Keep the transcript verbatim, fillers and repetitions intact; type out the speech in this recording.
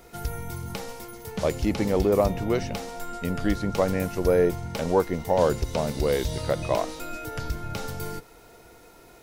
Like keeping a lid on tuition, increasing financial aid, and working hard to find ways to cut costs.